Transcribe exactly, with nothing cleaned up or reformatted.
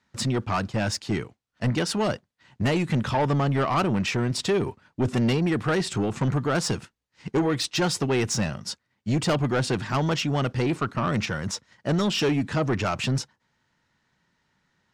It's in your podcast queue. And guess what? Now you can call them on your auto insurance too with the Name Your Price tool from Progressive. It works just the way it sounds. You tell Progressive how much you want to pay for car insurance, and they'll show you coverage options